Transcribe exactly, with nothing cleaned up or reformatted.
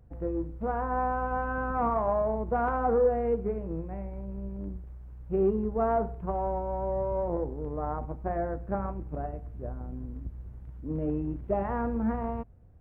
The clouds are raging main. He was told of a fair complexion, neat and hand.